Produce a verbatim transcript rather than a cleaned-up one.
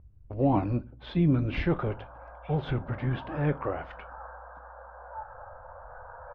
One, Siemens-Schuckert, also produced aircraft.